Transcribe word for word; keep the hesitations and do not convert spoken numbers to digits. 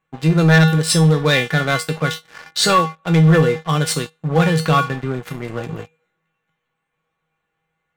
do the math in a similar way and kind of ask the question. So, I mean, really, honestly, what has God been doing for me lately?